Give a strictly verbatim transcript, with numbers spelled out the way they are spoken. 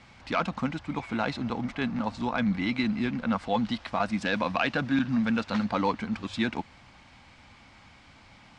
Ja, da könntest du doch vielleicht unter Umständen auf so einem Wege in irgendeiner Form dich quasi selber weiterbilden und wenn das dann ein paar Leute interessiert,